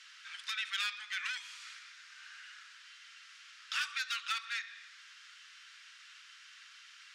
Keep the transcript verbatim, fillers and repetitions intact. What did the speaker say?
मुख्तलिफ इलाकों के लोग काफले दर काफले